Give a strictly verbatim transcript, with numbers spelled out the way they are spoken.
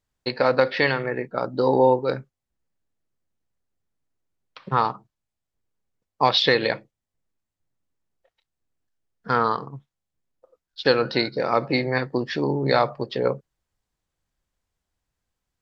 America, दक्षिण America, दो हो गए। हाँ। ऑस्ट्रेलिया। हाँ। चलो ठीक है, अभी मैं पूछूं या आप पूछ रहे हो?